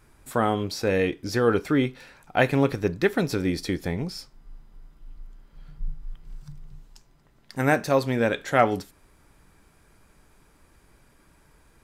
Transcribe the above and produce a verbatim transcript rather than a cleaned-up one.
from, say, zero to three, I can look at the difference of these two things. And that tells me that it traveled